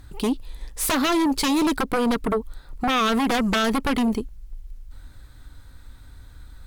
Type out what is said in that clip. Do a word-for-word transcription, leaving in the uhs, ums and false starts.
కి సహాయం చేయలేకపోయినప్పుడు మా ఆవిడ బాధపడింది.